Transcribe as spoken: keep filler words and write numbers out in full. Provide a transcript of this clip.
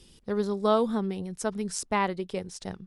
There was a low humming, and something spatted against him.